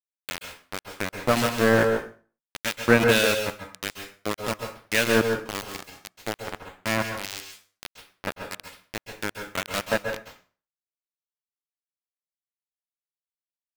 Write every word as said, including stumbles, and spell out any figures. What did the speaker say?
someone there, Brenda, together.